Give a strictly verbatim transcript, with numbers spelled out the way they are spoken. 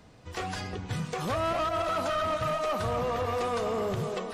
हो